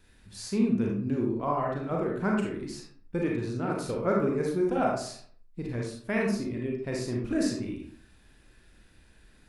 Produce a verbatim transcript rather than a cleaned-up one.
I've seen the new art in other countries, but it is not so ugly as with us. It has fancy and it has simplicity.